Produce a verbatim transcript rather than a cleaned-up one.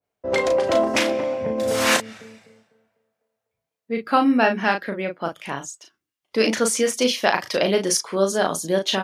Willkommen beim Her Career Podcast. Du interessierst dich für aktuelle Diskurse aus Wirtschaft,